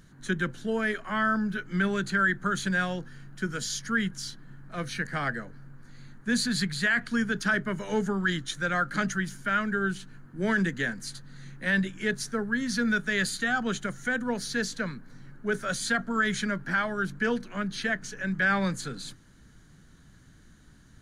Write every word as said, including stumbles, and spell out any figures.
to deploy armed military personnel to the streets of Chicago. This is exactly the type of overreach that our country's founders warned against. And it's the reason that they established a federal system with a separation of powers built on checks and balances.